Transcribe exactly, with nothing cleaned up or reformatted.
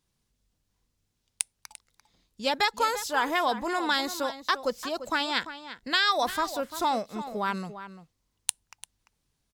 Yɛbɛkɔ nsrahwɛ wɔ Bonoman so akɔtie kwan a na wɔfa so tɔn nkoa no.